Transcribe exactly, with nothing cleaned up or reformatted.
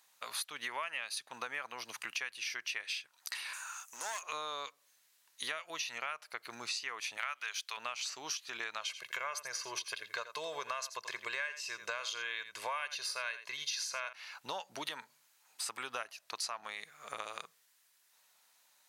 в студии Ваня секундомер нужно включать еще чаще. Но э, я очень рад, как и мы все очень рады, что наши слушатели, наши прекрасные слушатели готовы нас потреблять даже два часа и три часа. Но будем соблюдать тот самый... Э,